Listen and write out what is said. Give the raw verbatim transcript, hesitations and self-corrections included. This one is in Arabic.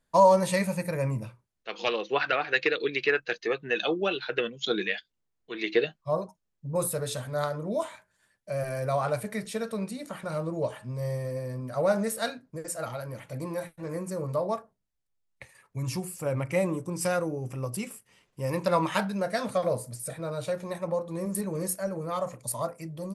اه انا شايفها فكره جميله. طب خلاص، واحده واحده كده، قول لي كده الترتيبات من الاول لحد ما نوصل للاخر. قول لي كده. خلاص. بص يا باشا احنا هنروح، آه لو على فكره شيراتون دي فاحنا هنروح ن... اولا نسال نسال على ان محتاجين ان احنا ننزل وندور ونشوف مكان يكون سعره في اللطيف. يعني انت لو محدد مكان خلاص، بس احنا انا شايف ان احنا برضو ننزل ونسال ونعرف الاسعار ايه الدنيا.